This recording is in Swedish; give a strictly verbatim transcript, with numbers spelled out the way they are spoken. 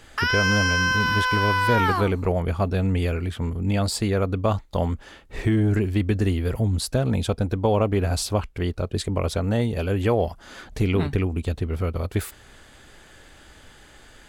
Det skulle vara väldigt, väldigt bra om vi hade en mer liksom nyanserad debatt om hur vi bedriver omställning, så att det inte bara blir det här svartvita att vi ska bara säga nej eller ja till, mm. till olika typer av företag. Att vi